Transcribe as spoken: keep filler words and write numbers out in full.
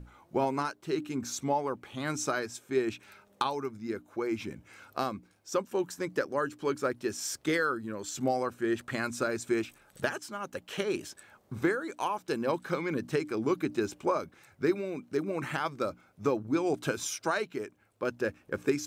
while not taking smaller pan-sized fish out of the equation. Um, some folks think that large plugs like this scare, you know, smaller fish, pan-sized fish. That's not the case. Very often they'll come in and take a look at this plug. They won't, they won't have the, the will to strike it, but uh, if they